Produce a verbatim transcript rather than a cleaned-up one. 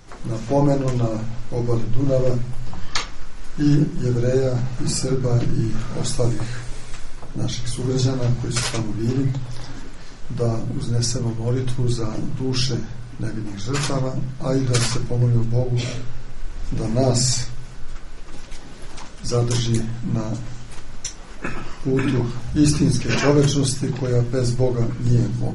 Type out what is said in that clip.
na pomenu na obali Dunava i Jevreja i Srba i ostalih naših sugrađana koji su tamo bili, da uznesemo molitvu za duše nevinih žrtava, a i da se pomolimo Bogu da nas zadrži na putu istinske čovečnosti koja bez Boga nije mogla.